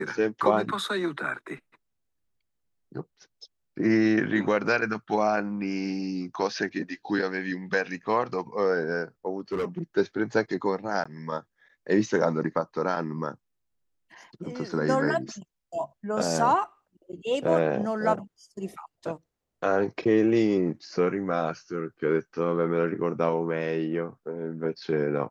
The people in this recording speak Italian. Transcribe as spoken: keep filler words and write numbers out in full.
Come posso aiutarti? E riguardare dopo anni cose che, di cui avevi un bel ricordo, eh, ho avuto una brutta esperienza anche con Ranma. Hai visto che hanno rifatto Ranma? Non so se l'hai non mai l'ho visto. visto, lo Eh, so, vedevo, eh, non l'ho eh. visto rifatto. Anche lì sono rimasto perché ho detto, vabbè, me lo ricordavo meglio, e invece no.